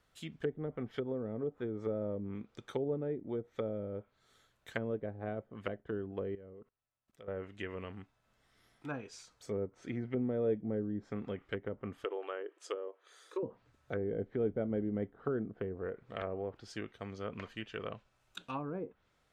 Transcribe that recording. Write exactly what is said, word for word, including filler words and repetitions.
keep picking up and fiddling around with is um, the Colanite with uh, kind of like a half vector layout that I've given him. Nice. So that's he's been my like my recent like pick up and fiddle night. So cool. I, I feel like that might be my current favorite. Uh, we'll have to see what comes out in the future though. All right.